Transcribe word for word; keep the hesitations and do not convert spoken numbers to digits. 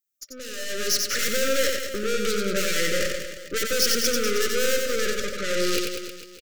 Meyer was Preben Rubenberg, representing the Liberal political party.